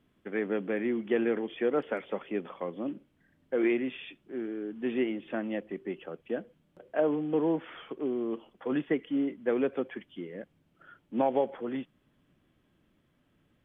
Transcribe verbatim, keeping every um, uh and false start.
Rêveberi û gelê Rusyara sersaxiyê dixwazin. Ew êriş dijî însaniyetê pêk hatiye. Ev mirov polîsekî dewleta Tirkiye, nava polîs